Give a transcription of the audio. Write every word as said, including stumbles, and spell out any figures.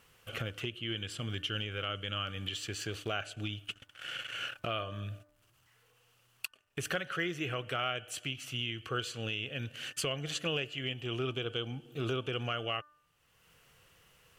kind of take you into some of the journey that I've been on in just this, this last week. Um, it's kind of crazy how God speaks to you personally, and so I'm just going to let you into a little bit about a little bit of my walk.